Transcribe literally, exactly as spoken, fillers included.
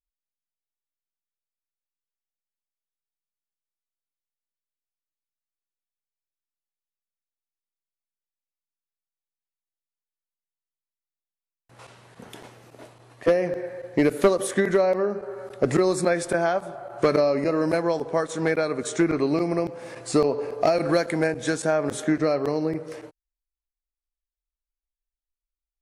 Okay, need a Phillips screwdriver. A drill is nice to have, but uh, you got to remember all the parts are made out of extruded aluminum, so I would recommend just having a screwdriver only.